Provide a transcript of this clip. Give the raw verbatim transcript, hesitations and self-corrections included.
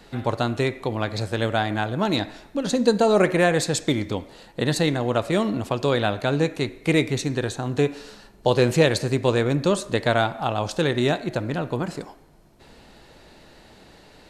importante como la que se celebra en Alemania. Bueno, se ha intentado recrear ese espíritu. En esa inauguración nos faltó el alcalde, que cree que es interesante potenciar este tipo de eventos de cara a la hostelería y también al comercio.